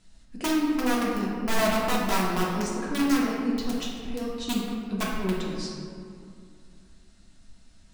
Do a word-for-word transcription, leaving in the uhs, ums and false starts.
Again, however, what I got by is the currently lightly touched pale cheek of the poetess.